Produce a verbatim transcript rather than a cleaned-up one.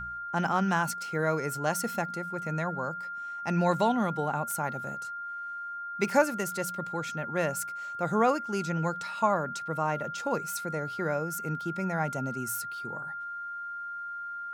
An unmasked hero is less effective within their work and more vulnerable outside of it. Because of this disproportionate risk, the Heroic Legion worked hard to provide a choice for their heroes in keeping their identities secure.